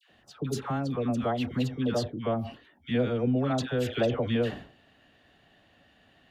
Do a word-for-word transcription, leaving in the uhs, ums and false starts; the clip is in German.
zu bezahlen, sondern sagen, ich möchte mir das über mehrere Monate, vielleicht auch mehrere